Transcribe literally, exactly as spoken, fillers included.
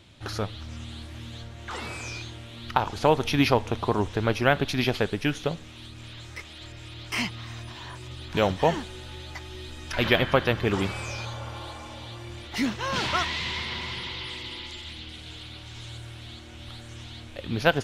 Ah, questa volta C diciotto è corrotto, immagino anche C diciassette, giusto? Vediamo un po'. Eh già, infatti anche lui. Eh, mi sa che